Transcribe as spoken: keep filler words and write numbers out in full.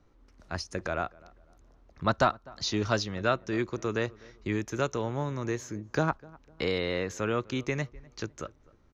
明日からまた週始めだということで憂鬱だと思うのですが、えー、それを聞いてね、ちょっと